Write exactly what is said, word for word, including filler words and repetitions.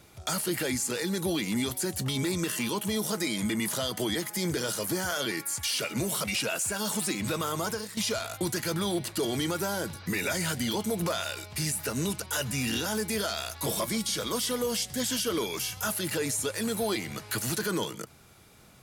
אפריקה ישראל מגורים יוצאת בימי מחירות מיוחדים במבחר פרויקטים ברחבי הארץ. שלמו חמישה עשר אחוזים למעמד הרכישה ותקבלו פטור ממדד. מלאי הדירות מוגבל, הזדמנות אדירה לדירה. כוכבית שלוש שלוש תשע שלוש. אפריקה ישראל מגורים, כפוף לתקנון.